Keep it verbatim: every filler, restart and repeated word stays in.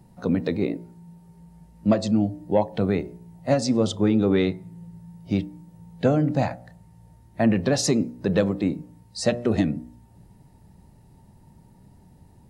commit again. Majnu walked away. As he was going away, he turned back and addressing the devotee said to him,